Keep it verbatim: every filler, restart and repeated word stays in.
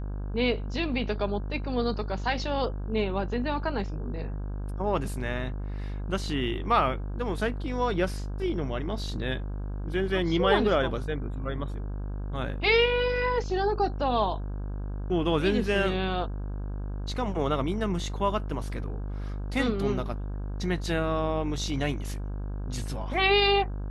ね、準備とか持っていくものとか最初ね、は全然わかんないですもんね。そうですね。だし、まあ、でも最近は安いのもありますしね。全あ、然2そうなんですか。万円ぐらいあれば全部揃いますよ。はい。へえ、知らなかった。そう、だからいいです全然、ね。しかもなんかみんな虫怖がってますけど、テントのうん中めちゃめちゃ虫いないんですよ。実は。うん。へえ。